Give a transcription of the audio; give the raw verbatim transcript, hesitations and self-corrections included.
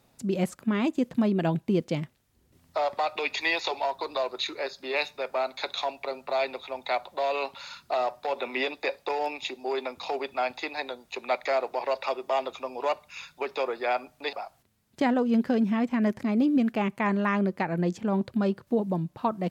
เอส บี เอส ខ្មែរជាថ្មីម្ដងទៀតចា៎បាទដូចគ្នាសូមអរគុណដល់វិទ្យុ เอส บี เอส ដែលបានខិតខំប្រឹងប្រែងនៅក្នុងការផ្ដល់ព័ត៌មានទាក់ទងជាមួយនឹង COVID สิบเก้า ហើយនឹងចំណាត់ការរបស់រដ្ឋាភិបាលនៅក្នុងរដ្ឋវិចរយាននេះបាទចាលោកយើងឃើញហើយថានៅថ្ងៃនេះមានការកើនឡើងនៅករណីឆ្លងថ្មីខ្ពស់បំផុតដែល